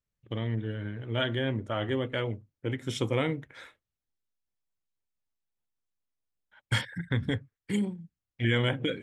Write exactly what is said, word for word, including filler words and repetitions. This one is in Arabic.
شطرنج. لا جامد، عاجبك قوي، انت ليك في الشطرنج. هي محتاج